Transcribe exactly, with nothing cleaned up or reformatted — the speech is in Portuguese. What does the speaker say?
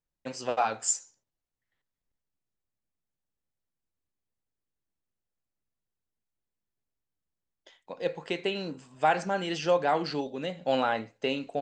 Tempos vagos. É porque tem várias maneiras de jogar o jogo, né? Online. Tem